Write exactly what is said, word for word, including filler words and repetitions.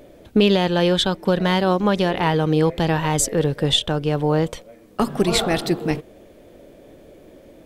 Miller Lajos akkor már a Magyar Állami Operaház örökös tagja volt. Akkor ismertük meg